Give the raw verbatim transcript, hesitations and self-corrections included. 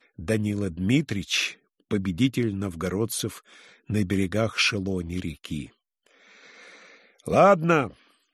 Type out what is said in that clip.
Данила Дмитрич, победитель новгородцев на берегах Шелони реки. Ладно,